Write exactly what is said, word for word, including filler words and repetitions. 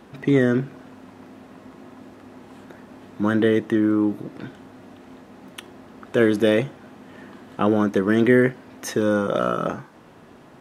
p m Monday through Thursday. I want the ringer to uh,